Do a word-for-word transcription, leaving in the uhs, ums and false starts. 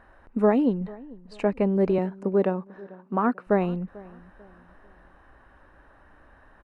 Vrain, struck in Lydia, the widow. Mark Vrain.